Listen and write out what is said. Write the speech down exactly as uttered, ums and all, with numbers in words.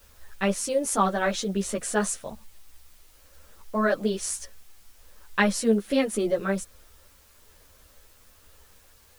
I soon saw that I should be successful. Or at least, I soon fancied that my